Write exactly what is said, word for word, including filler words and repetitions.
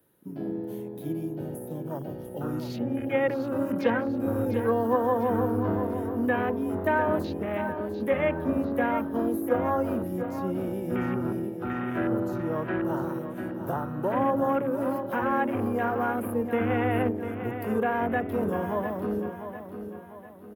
霧の空生い茂るジャングルをなぎ倒してできた細い道、持ち寄った段ボール貼り合わせて僕らだけの